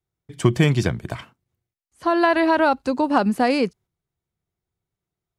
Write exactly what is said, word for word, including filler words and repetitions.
조태인 기자입니다. 설날을 하루 앞두고 밤사이